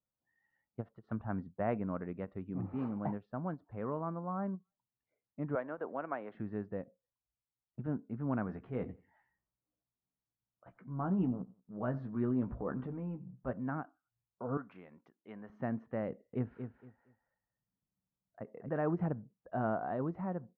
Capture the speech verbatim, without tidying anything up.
You have to sometimes beg in order to get to a human being. And when there's someone's payroll on the line, Andrew, I know that one of my issues is that even even when I was a kid, like money was really important to me, but not urgent in the sense that if if, if I, that I always had a uh, I always had a